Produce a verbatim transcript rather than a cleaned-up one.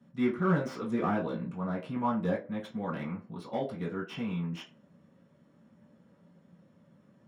The appearance of the island when I came on deck next morning was altogether changed.